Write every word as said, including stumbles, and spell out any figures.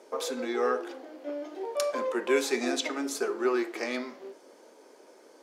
in New York and producing instruments that really came